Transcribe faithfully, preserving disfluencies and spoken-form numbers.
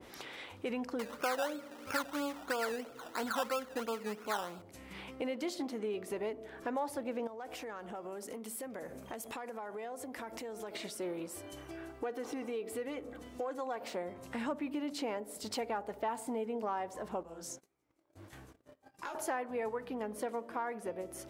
It includes photos, personal stories, and hobo symbols and slang. In addition to the exhibit, I'm also giving a lecture on hobos in December as part of our Rails and Cocktails lecture series. Whether through the exhibit or the lecture, I hope you get a chance to check out the fascinating lives of hobos. Outside, we are working on several car exhibits